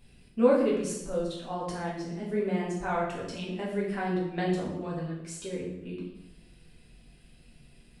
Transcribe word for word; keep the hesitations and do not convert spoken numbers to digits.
Nor could it be supposed at all times in every man's power to attain every kind of mental more than of exterior beauty.